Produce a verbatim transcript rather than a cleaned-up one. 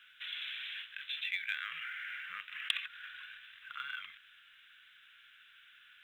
That's two down.